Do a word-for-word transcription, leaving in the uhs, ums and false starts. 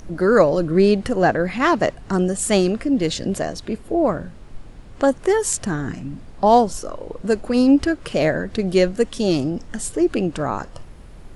girl agreed to let her have it on the same conditions as before. But this time also the queen took care to give the king a sleeping draught.